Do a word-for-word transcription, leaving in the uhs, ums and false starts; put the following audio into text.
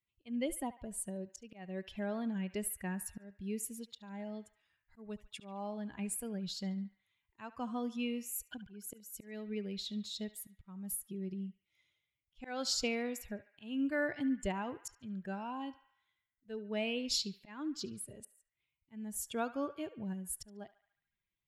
In this episode, together, Carol and I discuss her abuse as a child, her withdrawal and isolation, alcohol use, abusive serial relationships, and promiscuity. Carol shares her anger and doubt in God, the way she found Jesus, and the struggle it was to let